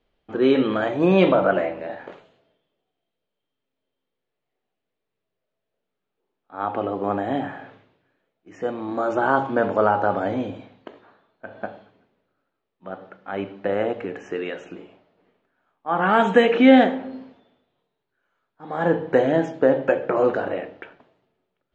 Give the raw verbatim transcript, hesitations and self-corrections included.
नहीं बदलेंगे। आप लोगों ने इसे मजाक में बोला था भाई, but I take it seriously. और आज देखिए हमारे देश पे पेट्रोल का रेट